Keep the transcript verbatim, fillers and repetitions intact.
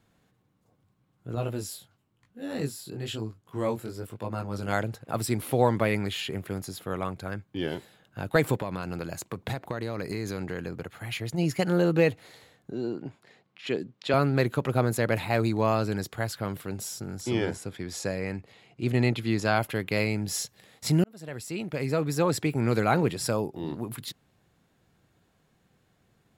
A lot of his yeah, his initial growth as a football man was in Ireland. Obviously informed by English influences for a long time. Yeah. Uh, great football man nonetheless. But Pep Guardiola is under a little bit of pressure, isn't he? He's getting a little bit... Uh, John made a couple of comments there about how he was in his press conference and some yeah. of the stuff he was saying. Even in interviews after games. See, none of us had ever seen, but he's always, he's always speaking in other languages. So, mm. which,